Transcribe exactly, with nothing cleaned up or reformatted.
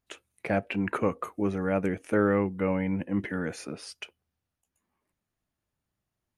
Captain Cook was a rather thorough-going empiricist.